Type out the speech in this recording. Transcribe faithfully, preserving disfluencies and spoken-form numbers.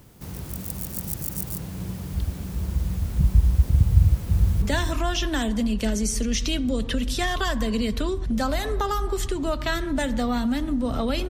ده ڕۆژ ناردنی گازی سروشتی بۆ تورکیا ڕادەگرێت و دەڵێن بەڵام گفتوگۆکان بەردەوامن بۆ ئەوەی